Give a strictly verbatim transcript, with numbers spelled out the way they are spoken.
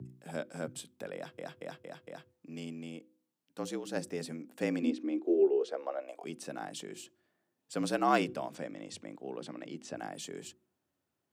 hö- höpsyttelijä. Ja, ja, ja, ja. Niin, niin tosi useasti esim. Feminismiin kuuluu semmoinen niin kuin itsenäisyys. Semmoisen aitoon feminismiin kuuluu semmoinen itsenäisyys.